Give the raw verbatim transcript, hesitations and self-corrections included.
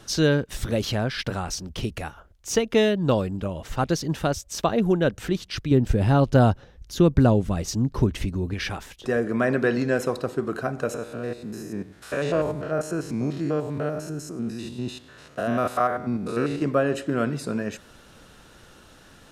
Frecher Straßenkicker. Zecke Neuendorf hat es in fast zweihundert Pflichtspielen für Hertha zur blau-weißen Kultfigur geschafft. Der gemeine Berliner ist auch dafür bekannt, dass er vielleicht ein bisschen frecher auf dem Platz ist, mutiger auf dem Platz ist und sich nicht einmal fragen, soll ich den Ball jetzt spielen oder nicht, sondern er